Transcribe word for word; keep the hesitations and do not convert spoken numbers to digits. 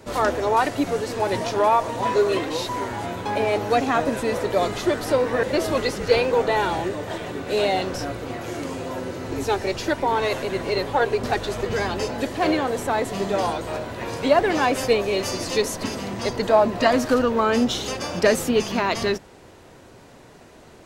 Park, and a lot of people just want to drop the leash. And what happens is the dog trips over. This will just dangle down, and he's not going to trip on it, and it, it hardly touches the ground, depending on the size of the dog. The other nice thing is, is just if the dog does go to lunge, does see a cat, does